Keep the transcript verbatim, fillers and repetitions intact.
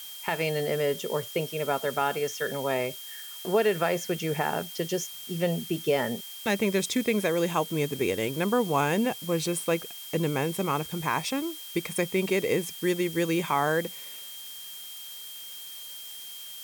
having an image or thinking about their body a certain way, what advice would you have to just even begin? I think there's two things that really helped me at the beginning. Number one was just like an immense amount of compassion, because I think it is really, really hard